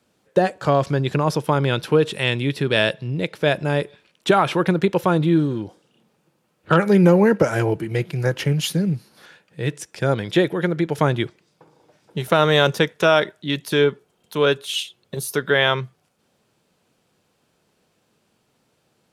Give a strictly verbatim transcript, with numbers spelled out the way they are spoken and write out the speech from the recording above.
that Kaufman. You can also find me on Twitch and YouTube at Nick Fat Knight. Josh, where can the people find you? Currently nowhere, but I will be making that change soon. It's coming. Jake, where can the people find you? You can find me on TikTok, YouTube, Twitch, Instagram.